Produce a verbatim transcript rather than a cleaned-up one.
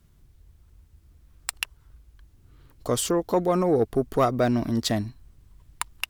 Kɔ soro kɔbɔ no wɔ popo aba no nkyɛn.